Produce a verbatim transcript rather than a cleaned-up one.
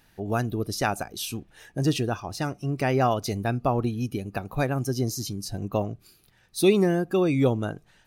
五万多的下载数，那就觉得好像应该要简单暴力一点，赶快让这件事情成功。所以呢，各位鱼友们，